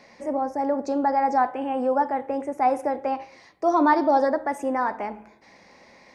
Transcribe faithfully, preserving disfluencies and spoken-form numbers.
जैसे बहुत सारे लोग जिम वगैरह जाते हैं, योगा करते हैं, एक्सरसाइज करते हैं, तो हमारी बहुत ज़्यादा पसीना आता है।